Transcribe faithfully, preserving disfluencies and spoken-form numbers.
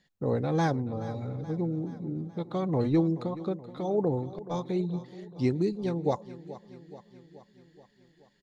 rồi nó làm ờ, nói chung nó có nội dung, có kết cấu đồ, có cái diễn biến nhân vật